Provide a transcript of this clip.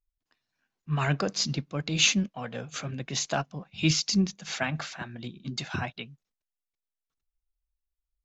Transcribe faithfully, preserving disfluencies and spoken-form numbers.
Margot's deportation order from the Gestapo hastened the Frank family into hiding.